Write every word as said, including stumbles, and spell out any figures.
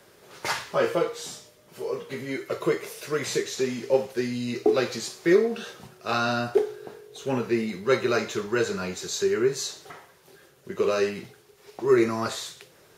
Hi folks, I thought I'd give you a quick three sixty of the latest build. Uh, it's one of the Regulator Resonator series. We've got a really nice